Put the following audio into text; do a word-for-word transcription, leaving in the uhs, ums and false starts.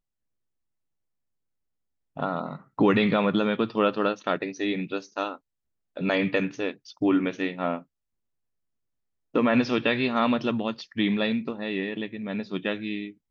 हाँ, कोडिंग का मतलब मेरे को थोड़ा थोड़ा स्टार्टिंग से ही इंटरेस्ट था, नाइन टेंथ से स्कूल में से ही, हाँ। तो मैंने सोचा कि हाँ मतलब बहुत स्ट्रीमलाइन तो है ये, लेकिन मैंने सोचा कि